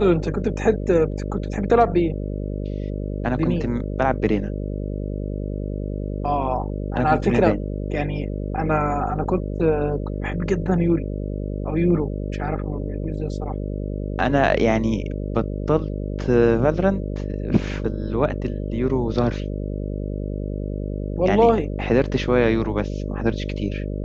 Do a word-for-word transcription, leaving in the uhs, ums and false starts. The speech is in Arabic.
انت كنت بتحب كنت بتحب تلعب بايه؟ انا كنت بمين؟ م- بلعب برينا. اه، انا انا على كنت فكره ميداني. يعني انا انا كنت كنت بحب جدا يوري او يورو، مش عارف هو بيقولوا ازاي الصراحه. انا يعني بطلت فالورانت في الوقت اللي يورو ظهر فيه. يعني والله حضرت شوية يورو بس ما حضرتش كتير.